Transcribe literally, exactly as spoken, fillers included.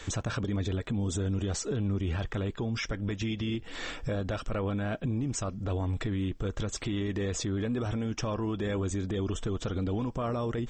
ساعت خبري مجله کې موزه نوري نوري هر کله کوم شپږ بجې دي د خبرونه نیم ساعت دوام کوي. په ترڅ کې د سویډن د بهرنیو چارو د وزیر د ورسته څرګندونو په اړه اوري